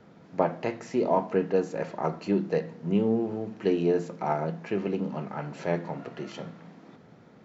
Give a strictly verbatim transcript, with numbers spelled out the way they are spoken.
but taxi operators have argued that new players are thribbling on unfair competition